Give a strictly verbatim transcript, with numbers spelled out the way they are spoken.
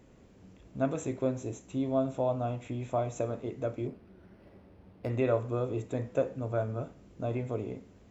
number sequence is T one four nine three five seven eight W and date of birth is twenty third November nineteen forty eight